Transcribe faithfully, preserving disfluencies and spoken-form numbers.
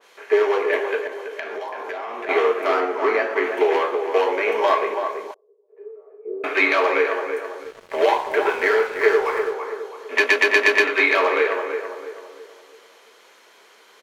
Stairway exit and walk down to your assigned re-entry floor or main lobby. The elevator. Walk to the nearest stairway. It is the elevator.